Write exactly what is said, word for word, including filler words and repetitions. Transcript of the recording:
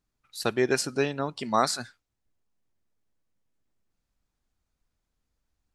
Sabia dessa daí não, que massa.